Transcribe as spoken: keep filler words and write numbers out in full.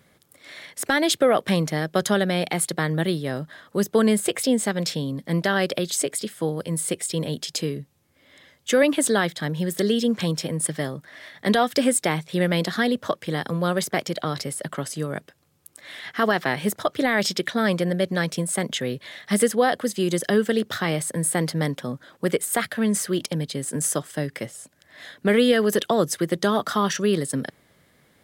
Spanish Baroque painter Bartolomé Esteban Murillo was born in sixteen seventeen and died aged sixty-four in sixteen eighty-two. During his lifetime, he was the leading painter in Seville, and after his death, he remained a highly popular and well-respected artist across Europe. However, his popularity declined in the mid-nineteenth century as his work was viewed as overly pious and sentimental, with its saccharine sweet images and soft focus. Murillo was at odds with the dark, harsh realism